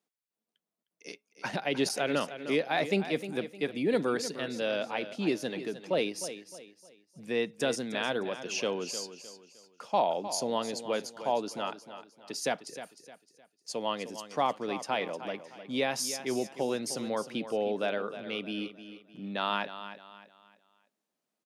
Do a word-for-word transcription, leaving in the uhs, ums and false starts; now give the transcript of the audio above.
I, I just, I don't know. I, don't know. I think I if think the if, if the universe and the I P is in a good place, that doesn't matter what the show is called, so long as what's called is not deceptive. So long as it's properly titled. Like, yes, it will pull in some more people that are maybe not